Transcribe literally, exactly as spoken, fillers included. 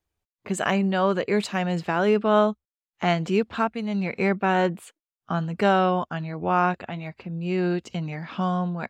because I know that your time is valuable, and you popping in your earbuds on the go, on your walk, on your commute, in your home,